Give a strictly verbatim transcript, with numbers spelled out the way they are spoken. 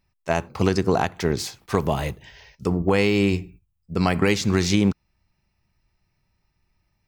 that political actors provide, the way the migration regime